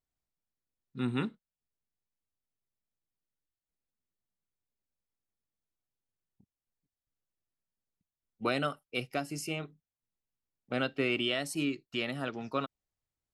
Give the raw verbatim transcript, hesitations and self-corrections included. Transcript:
Ujú. Bueno, es casi siempre, bueno, te diría si tienes algún conocido